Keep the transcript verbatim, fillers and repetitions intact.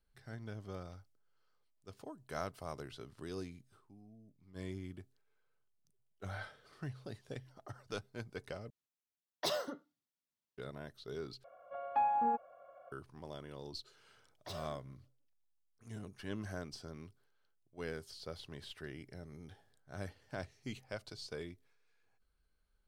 kind of uh, the four godfathers of really who made, uh, really they are the, the god. Gen X is, or millennials, um, you know, Jim Henson with Sesame Street, and I, I have to say,